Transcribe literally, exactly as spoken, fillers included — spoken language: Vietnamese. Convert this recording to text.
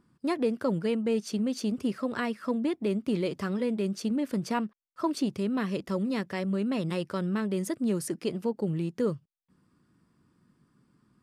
Nhắc đến cổng game B chín mươi chín thì không ai không biết đến tỷ lệ thắng lên đến chín mươi phần trăm, không chỉ thế mà hệ thống nhà cái mới mẻ này còn mang đến rất nhiều sự kiện vô cùng lý tưởng.